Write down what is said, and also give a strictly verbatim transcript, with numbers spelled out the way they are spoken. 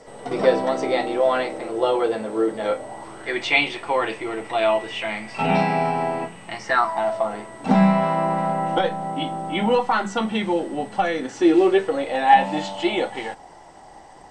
because once again, you don't want anything lower than the root note. It would change the chord if you were to play all the strings, and it sounds kind of funny. But you, you will find some people will play the C a little differently and add this G up here.